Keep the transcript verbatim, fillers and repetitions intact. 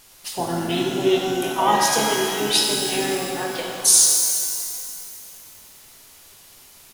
for mediating the Austin and Houston area markets.